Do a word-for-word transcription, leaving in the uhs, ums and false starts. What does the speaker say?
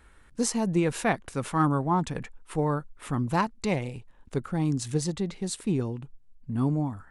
This had the effect the farmer wanted, for from that day the cranes visited his field no more.